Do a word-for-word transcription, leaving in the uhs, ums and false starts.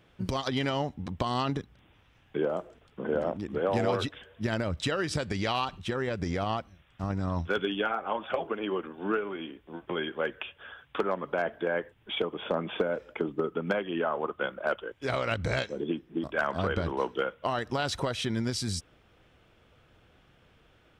you know, Bond. Yeah, yeah, they all you know, work. Yeah, I know. Jerry's had the yacht. Jerry had the yacht. I know. Had the yacht. I was hoping he would really, really, like, put it on the back deck, show the sunset, because the, the mega yacht would have been epic. Yeah, but I bet. But he, he downplayed it a little bit. All right, last question, and this is